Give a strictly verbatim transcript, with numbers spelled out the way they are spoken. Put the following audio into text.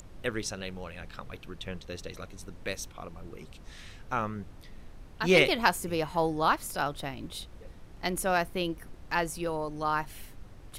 every Sunday morning. I can't wait to return to those days. Like, it's the best part of my week. Um, I yeah. think it has to be a whole lifestyle change. And so I think as your life